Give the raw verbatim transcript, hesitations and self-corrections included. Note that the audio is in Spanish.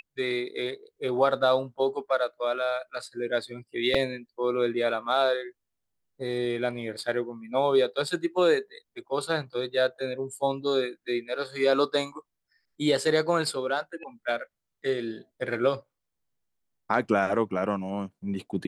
de, eh, he guardado un poco para todas la- las celebraciones que vienen, todo lo del Día de la Madre, eh, el aniversario con mi novia, todo ese tipo de, de- de cosas. Entonces ya tener un fondo de, de dinero, eso ya lo tengo. Y ya sería con el sobrante comprar el, el reloj. Ah, claro, claro, no, indiscutible.